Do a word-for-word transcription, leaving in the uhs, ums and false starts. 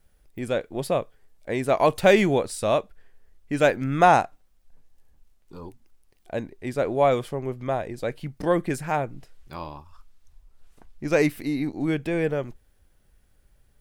He's like, what's up? And he's like, I'll tell you what's up. He's like, Matt. Oh. And he's like, why? What's wrong with Matt? He's like, he broke his hand. Oh. He's like, he, he, we were doing um.